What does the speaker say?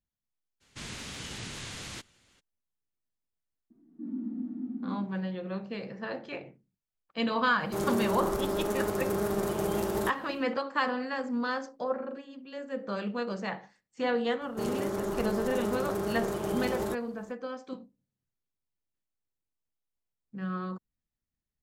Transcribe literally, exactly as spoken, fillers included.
No, bueno, yo creo que, ¿sabes qué? Enojada, yo me voy. A mí me tocaron las más horribles de todo el juego. O sea, si habían horribles, asquerosas en el juego, las, me las preguntaste todas tú. No.